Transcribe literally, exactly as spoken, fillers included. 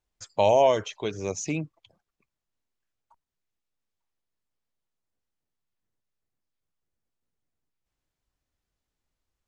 esporte, coisas assim?